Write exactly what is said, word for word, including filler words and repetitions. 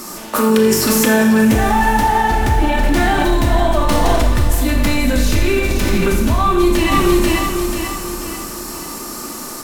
Колись усе мене, як не було, сліди дощі, безмовні дні.